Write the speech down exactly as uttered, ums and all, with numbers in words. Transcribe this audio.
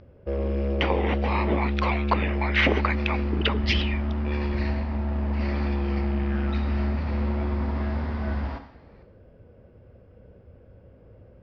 土瓜灣港區外附近有無毒之藥。